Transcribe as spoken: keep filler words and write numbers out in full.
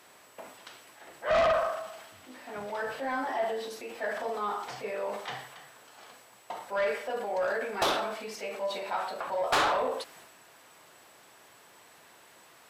Kind of work around the edges, just be careful not to break the board. You might have a few staples you have to pull out.